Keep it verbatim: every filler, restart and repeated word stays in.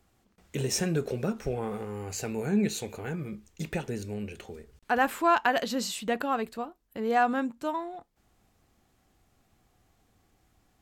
Et les scènes de combat pour un, un Sammo Hung sont quand même hyper décevantes, j'ai trouvé. À la fois, à la... je suis d'accord avec toi, et en même temps...